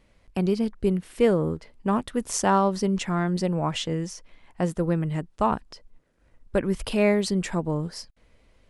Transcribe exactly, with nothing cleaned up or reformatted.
and it had been filled not with salves and charms and washes, as the women had thought, but with cares and troubles.